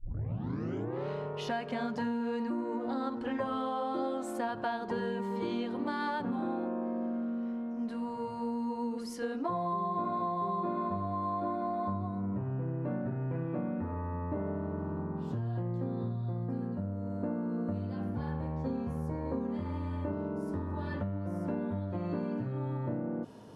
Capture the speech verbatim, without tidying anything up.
Chacun de nous implore sa part de firmament doucement. Chacun de nous est la femme qui soulève son voile ou son rideau.